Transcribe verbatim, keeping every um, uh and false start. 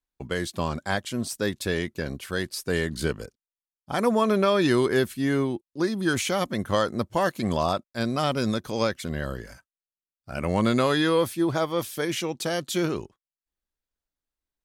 based on actions they take and traits they exhibit. I don't want to know you if you leave your shopping cart in the parking lot and not in the collection area. I don't want to know you if you have a facial tattoo.